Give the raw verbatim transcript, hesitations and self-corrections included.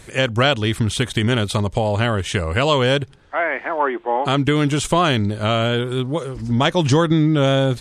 Ed Bradley from sixty minutes on the Paul Harris Show. Hello, Ed. Hi, how are you, Paul? I'm doing just fine. Uh, what, Michael Jordan uh,